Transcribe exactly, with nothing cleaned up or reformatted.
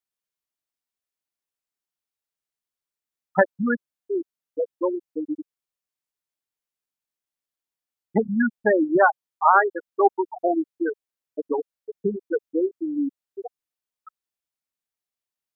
Have you experienced what God is doing? Can you say, yes, I am filled with the Holy Spirit, and the things that they need?